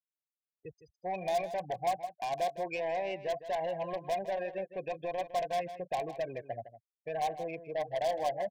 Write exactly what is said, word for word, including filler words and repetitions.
इसको नल का बहुत आदत हो गया है, जब चाहे हम लोग बंद कर देते हैं इसको, जब जरूरत पड़ता है इसको चालू कर लेते हैं। फिलहाल तो ये पूरा भरा हुआ है।